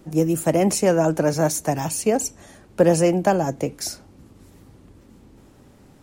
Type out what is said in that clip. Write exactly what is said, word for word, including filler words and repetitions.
i, a diferència d'altres asteràcies, presenta làtex.